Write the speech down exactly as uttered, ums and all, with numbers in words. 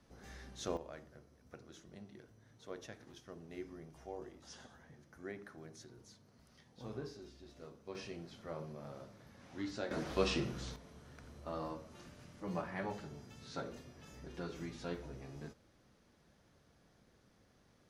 So I, but it was from India. So I checked it was from neighboring quarries. Right. Great coincidence. So wow. This is just a bushings from uh, recycled bushings uh, from a Hamilton site that does recycling. And it